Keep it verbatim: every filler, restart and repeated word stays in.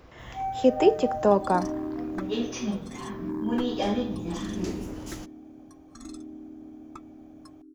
Хиты ТикТока.